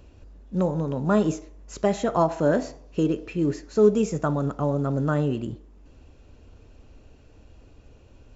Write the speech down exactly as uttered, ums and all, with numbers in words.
no no no mine is special offers headache pills so this is number our number nine already